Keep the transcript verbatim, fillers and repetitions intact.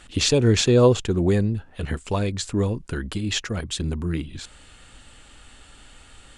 He set her sails to the wind, and her flags threw out their gay stripes in the breeze.